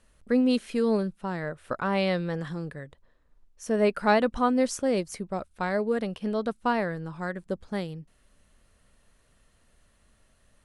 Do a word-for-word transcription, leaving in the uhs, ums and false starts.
Bring me fuel and fire, for I am an hungered. So they cried upon their slaves, who brought firewood and kindled a fire in the heart of the plain.